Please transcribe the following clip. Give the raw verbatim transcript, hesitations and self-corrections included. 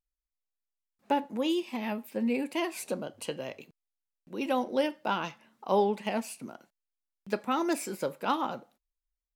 But we have the New Testament today. We don't live by Old Testament. The promises of God